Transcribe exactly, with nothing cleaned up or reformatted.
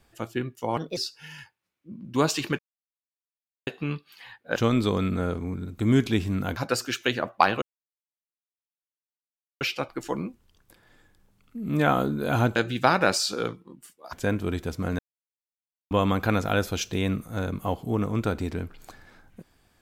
verfilmt worden ist. Du hast dich mit äh, schon so einen äh, gemütlichen... Hat das Gespräch auf Bayerisch stattgefunden? Ja, er hat... Äh, wie war das? Akzent würde ich das mal nennen. Aber man kann das alles verstehen, äh, auch ohne Untertitel.